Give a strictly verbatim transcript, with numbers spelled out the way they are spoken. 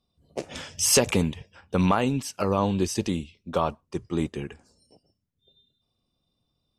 Second, the mines around the city got depleted.